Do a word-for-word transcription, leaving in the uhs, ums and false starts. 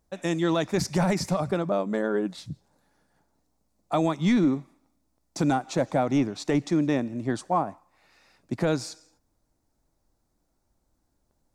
and you're like, this guy's talking about marriage. I want you to not check out either. Stay tuned in, and here's why. Because